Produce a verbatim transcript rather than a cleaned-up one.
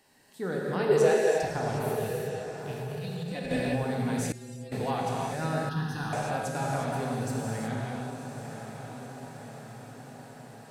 Kira, mine is at how I live. I think you get up in the morning and I see blocks. Yeah, it checks out. That's about how I'm feeling this morning.